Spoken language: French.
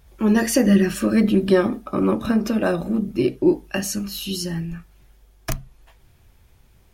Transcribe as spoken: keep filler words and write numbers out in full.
On accède à la forêt du Gain en empruntant la route des Hauts à Sainte-Suzanne.